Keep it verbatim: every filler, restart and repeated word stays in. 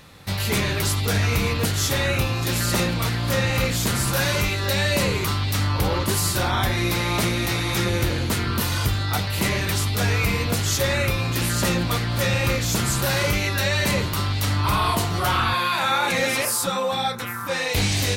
Can't explain the changes in my patience lately, or desire. I can't explain the changes in my patience lately. Alright, it's so hard to fake it.